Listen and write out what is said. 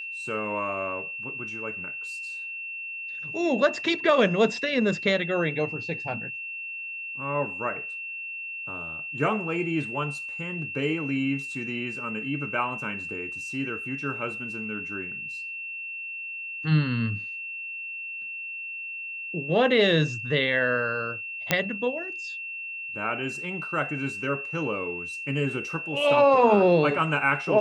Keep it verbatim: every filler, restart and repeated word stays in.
So, uh, what would you like next? Ooh, let's keep going. Let's stay in this category and go for six hundred. All right. Uh, young ladies once pinned bay leaves to these on the eve of Valentine's Day to see their future husbands in their dreams. Hmm. What is their headboards? That is incorrect. It is their pillows, and it is a triple stumper. Oh. Like on the actual